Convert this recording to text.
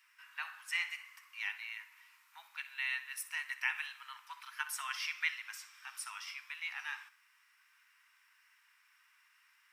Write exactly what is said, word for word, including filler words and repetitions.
لو زادت يعني ممكن نتعامل من القطر خمسة وعشرين مللي مثلا، خمسة وعشرين مللي. انا